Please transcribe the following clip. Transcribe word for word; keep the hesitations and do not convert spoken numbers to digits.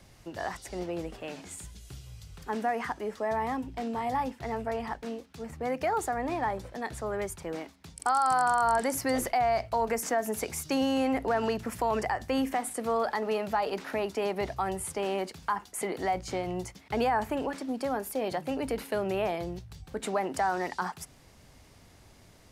That's going to be the case. I'm very happy with where I am in my life, and I'm very happy with where the girls are in their life, and that's all there is to it. Ah, oh, this was uh, August two thousand sixteen when we performed at V Festival and we invited Craig David on stage, absolute legend. And yeah, I think, what did we do on stage? I think we did Fill Me In, which went down an absolute